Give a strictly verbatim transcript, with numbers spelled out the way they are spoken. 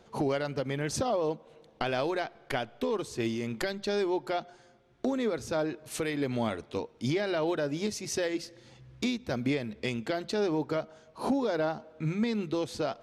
Jugarán también el sábado a la hora catorce y en cancha de Boca, Universal Fraile Muerto. Y a la hora dieciséis y también en cancha de Boca jugará Mendoza